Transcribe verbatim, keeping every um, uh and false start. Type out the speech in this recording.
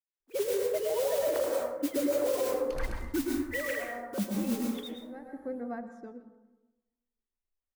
كله بعد الشغل.